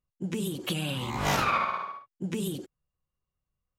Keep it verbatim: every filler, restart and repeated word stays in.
B game. B.